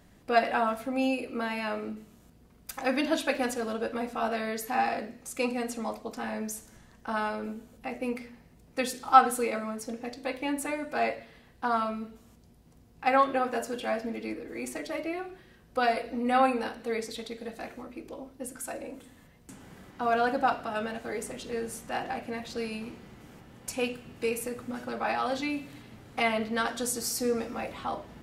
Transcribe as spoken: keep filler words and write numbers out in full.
But uh, for me, my um, I've been touched by cancer a little bit. My father's had skin cancer multiple times. Um, I think there's obviously everyone's been affected by cancer, but um, I don't know if that's what drives me to do the research I do, but knowing that the research I do could affect more people is exciting. Uh, what I like about biomedical research is that I can actually take basic molecular biology and not just assume it might help